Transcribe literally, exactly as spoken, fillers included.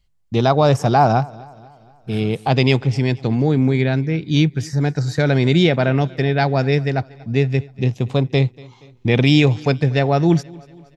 del agua desalada eh, ha tenido un crecimiento muy, muy grande y precisamente asociado a la minería para no obtener agua desde, la, desde, desde fuentes de ríos, fuentes de agua dulce.